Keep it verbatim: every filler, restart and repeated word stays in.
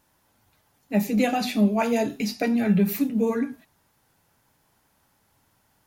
La Fédération royale espagnole de football